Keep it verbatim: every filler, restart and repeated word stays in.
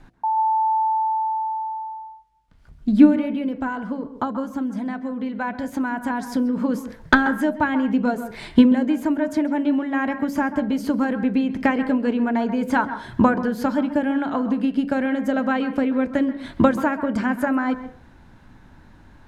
यो radio Nepal हो। अब सम्झना पौडेलबाट समाचार सुन्नुहोस्। आज पानी दिवस। हिमनदी संरक्षण भन्ने मूल नाराको साथ विश्वभर विविध कार्यक्रम गरी मनाइँदैछ। बढ्दो शहरीकरण, औद्योगिकीकरण, जलवायु परिवर्तन, वर्षाको ढाँचामा